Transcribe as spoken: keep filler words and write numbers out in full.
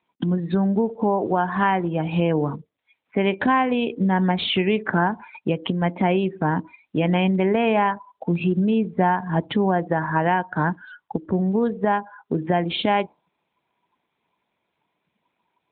mzunguko wa hali ya hewa. Serikali na mashirika ya kimataifa yanaendelea kuhimiza hatua za haraka kupunguza uzalishaji